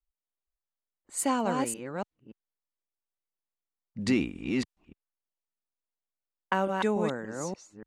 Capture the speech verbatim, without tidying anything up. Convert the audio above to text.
salary. D. Outdoors.